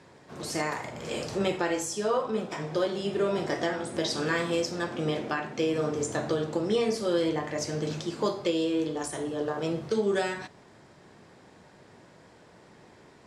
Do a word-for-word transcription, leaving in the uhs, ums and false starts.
O sea, eh, me pareció, me encantó el libro, me encantaron los personajes, una primer parte donde está todo el comienzo de la creación del Quijote, la salida a la aventura.